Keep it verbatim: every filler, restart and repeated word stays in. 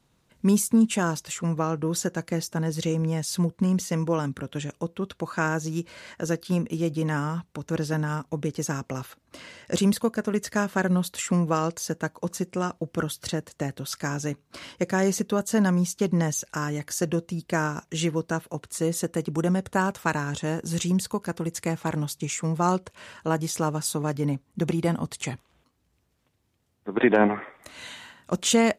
Místní část Šumvaldu se také stane zřejmě smutným symbolem, protože odtud pochází zatím jediná potvrzená oběť záplav. Římskokatolická farnost Šumvald se tak ocitla uprostřed této zkázy. Jaká je situace na místě dnes a jak se dotýká života v obci, se teď budeme ptát faráře z římskokatolické farnosti Šumvald Ladislava Sovadiny. Dobrý den, otče. Dobrý den. Otče,